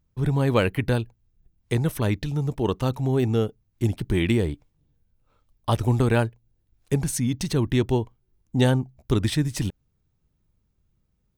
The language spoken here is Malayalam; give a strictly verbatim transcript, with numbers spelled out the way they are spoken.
അവരുമായി വഴക്കിട്ടാൽ എന്നെ ഫ്ലൈറ്റിൽ നിന്ന് പുറത്താക്കുമോ എന്ന് എനിക്ക് പേടിയായി. അതുകൊണ്ട് ഒരാൾ എന്റെ സീറ്റ് ചവിട്ടിയപ്പോ ഞാൻ പ്രതിഷേധിച്ചില്ല.